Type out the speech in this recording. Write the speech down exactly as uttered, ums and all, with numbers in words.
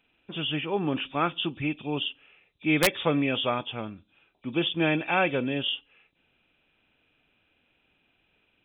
wandte sich um und sprach zu Petrus: Geh weg von mir, Satan, du bist mir ein Ärgernis,